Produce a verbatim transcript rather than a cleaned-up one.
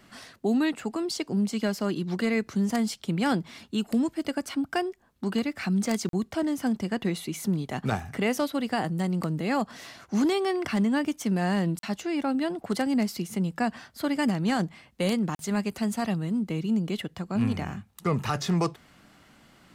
몸을 조금씩 움직여서 이 무게를 분산시키면 이 고무 패드가 잠깐 무게를 감지하지 못하는 상태가 될 수 있습니다. 네. 그래서 소리가 안 나는 건데요. 운행은 가능하겠지만 자주 이러면 고장이 날 수 있으니까 소리가 나면 맨 마지막에 탄 사람은 내리는 게 좋다고 합니다. 음, 그럼 닫힌 버튼